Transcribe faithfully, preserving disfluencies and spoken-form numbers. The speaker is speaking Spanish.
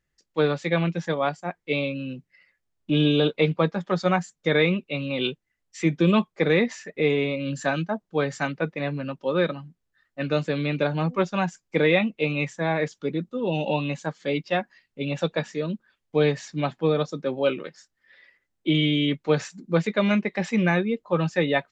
pues básicamente se basa en, l- en cuántas personas creen en él. Si tú no crees en Santa, pues Santa tiene menos poder, ¿no? Entonces, mientras más personas crean en ese espíritu o, o en esa fecha, en esa ocasión, pues más poderoso te vuelves. Y pues básicamente casi nadie conoce a Jack